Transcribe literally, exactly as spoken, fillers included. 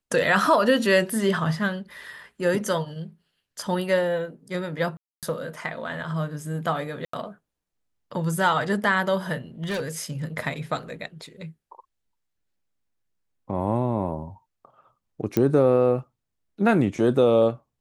对，然后我就觉得自己好像有一种从一个原本比较保守的台湾，然后就是到一个比较，我不知道，就大家都很热情、很开放的感觉。哦，我觉得，那你觉得？